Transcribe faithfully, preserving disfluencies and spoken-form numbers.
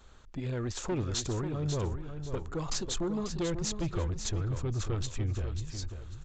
The air is full of the story, I know, but gossips will not dare to speak of it to him for the first few days.